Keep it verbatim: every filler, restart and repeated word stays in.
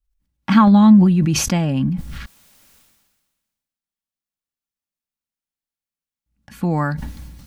How long will you be staying? four.